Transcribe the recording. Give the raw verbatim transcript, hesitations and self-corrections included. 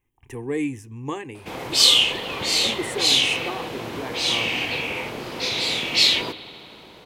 to raise money. He was selling stock in the black market.